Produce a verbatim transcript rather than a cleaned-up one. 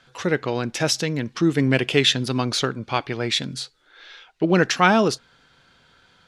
critical in testing and proving medications among certain populations. But when a trial is